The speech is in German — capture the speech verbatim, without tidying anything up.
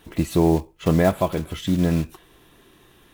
wirklich so schon mehrfach in verschiedenen